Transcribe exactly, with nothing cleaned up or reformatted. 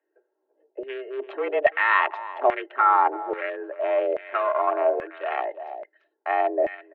He, he tweeted at Tony Khan, who is a co-owner with Jags, and